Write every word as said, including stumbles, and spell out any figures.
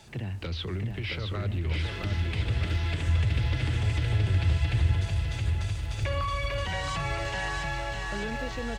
Das Olympische Radio. Olympische